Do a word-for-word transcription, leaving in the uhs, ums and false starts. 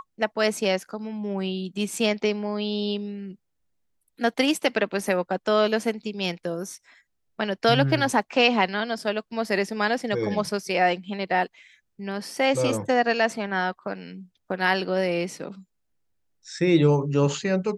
La poesía es como muy diciente y muy, mm, no triste, pero pues evoca todos los sentimientos, bueno, todo lo que Mm, nos aqueja, ¿no? No solo como seres humanos, sino como sí, sociedad en general. No sé si claro. esté relacionado con, con algo de eso. Sí, yo, yo siento